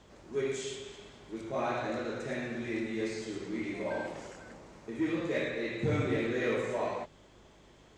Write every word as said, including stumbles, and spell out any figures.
which required another ten million years to re-evolve. If you look at a Permian layer of rock,